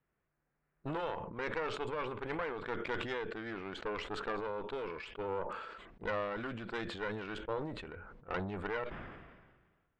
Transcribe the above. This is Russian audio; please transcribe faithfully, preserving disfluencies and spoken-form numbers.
Но, мне кажется, тут важно понимать, вот как, как я это вижу из того, что ты сказала тоже, что э, люди-то эти, они же исполнители, они вряд ли